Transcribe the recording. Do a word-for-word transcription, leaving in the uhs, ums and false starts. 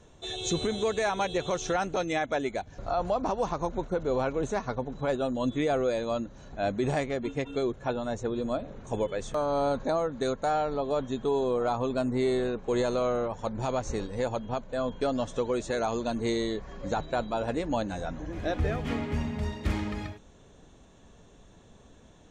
Supreme কোৰ্টে আমাৰ দেশৰ চূড়ান্ত ন্যায়পালিকা মই ভাবো শাসক পক্ষই ব্যৱহাৰ কৰিছে শাসক পক্ষৰ এজন মন্ত্ৰী আৰু এজন বিধায়কে বিশেষকৈ উৎসাহ জনাইছে বুলি মই খবৰ পাইছো তেওঁৰ দেউতাৰ লগত যেটো ৰাহুল গান্ধীৰ পৰিয়ালৰ সদ্ভাৱ আছিল সেই সদ্ভাৱ তেওঁ কিয় নষ্ট কৰিছে ৰাহুল গান্ধীৰ যাত্ৰাত বাধা দি মই নাজানো।